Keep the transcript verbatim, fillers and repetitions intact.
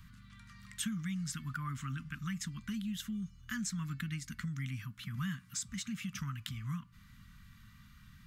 Two rings that we'll go over a little bit later what they're used for, and some other goodies that can really help you out, especially if you're trying to gear up.